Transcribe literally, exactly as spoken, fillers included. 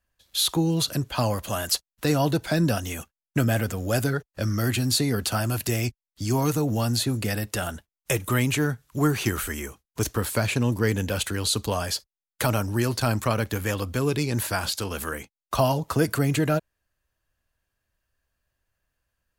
Schools and power plants, they all depend on you. No matter the weather, emergency, or time of day, you're the ones who get it done. At Grainger, we're here for you with professional-grade industrial supplies. Count on real-time product availability and fast delivery. Call, click Grainger dot com.